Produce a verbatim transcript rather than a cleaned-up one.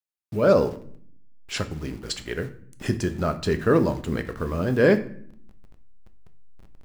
"Well," chuckled the investigator, "it did not take her long to make up her mind, eh?"